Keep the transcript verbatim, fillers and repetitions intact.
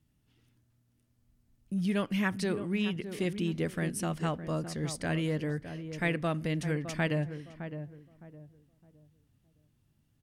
You don't have to don't read have to fifty read different self-help different books self-help or study it or, or study try to bump into it or try to, to